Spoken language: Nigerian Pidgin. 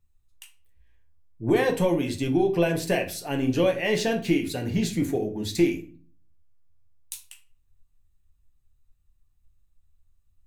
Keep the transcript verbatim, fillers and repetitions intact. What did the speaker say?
where tourists dey go climb steps and enjoy ancient caves and history for Ogun State.